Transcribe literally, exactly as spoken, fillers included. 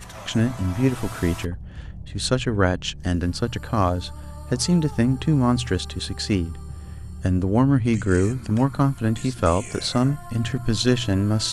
Passionate and beautiful creature, to such a wretch and in such a cause, had seemed a thing too monstrous to succeed, and the warmer he grew, the more confident he felt that some interposition must